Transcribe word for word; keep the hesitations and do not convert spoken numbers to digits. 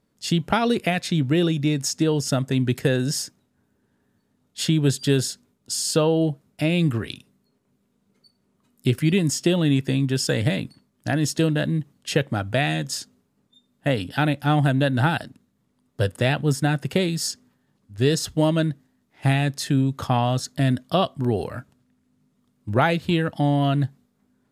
She probably actually really did steal something because she was just so angry. If you didn't steal anything, just say, hey, I didn't steal nothing. Check my bags. Hey, I don't, I don't have nothing to hide. But that was not the case. This woman had to cause an uproar right here on